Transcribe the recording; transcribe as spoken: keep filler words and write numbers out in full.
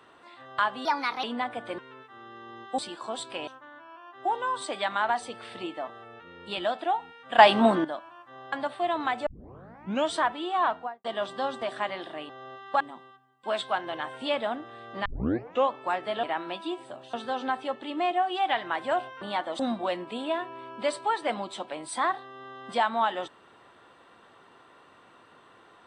Había una reina que tenía unos hijos que uno se llamaba Sigfrido y el otro Raimundo. Cuando fueron mayores no sabía a cuál de los dos dejar el reino. Bueno, pues cuando nacieron, nació cuál de los eran mellizos. Los dos nació primero y era el mayor. Tenía dos. Un buen día, después de mucho pensar, llamó a los